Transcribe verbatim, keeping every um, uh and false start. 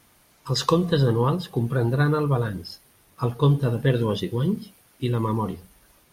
Els comptes anuals comprendran el balanç, el compte de pèrdues i guanys i la memòria.